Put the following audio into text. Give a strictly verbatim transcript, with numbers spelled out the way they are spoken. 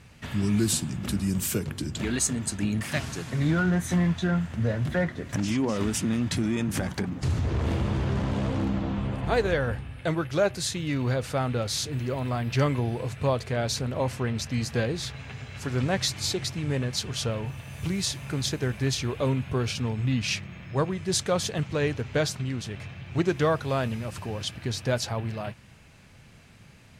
You're listening to The Infected. You're listening to The Infected. And you're listening to The Infected. And you are listening to The Infected. Hi there, and we're glad to see you have found us in the online jungle of podcasts and offerings these days. For the next sixty minutes or so, please consider this your own personal niche, where we discuss and play the best music, with a dark lining of course, because that's how we like.